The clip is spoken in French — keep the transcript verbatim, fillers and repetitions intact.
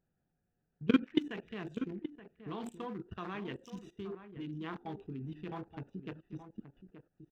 Depuis sa création, l'ensemble travaille à tisser des liens entre les différentes pratiques artistiques.